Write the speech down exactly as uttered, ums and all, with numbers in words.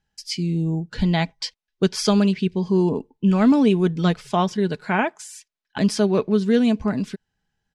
to connect with so many people who normally would like fall through the cracks. And so what was really important for